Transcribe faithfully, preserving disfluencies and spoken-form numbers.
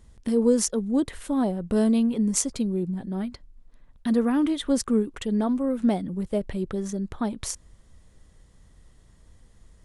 There was a wood fire burning in the sitting room that night, and around it was grouped a number of men with their papers and pipes.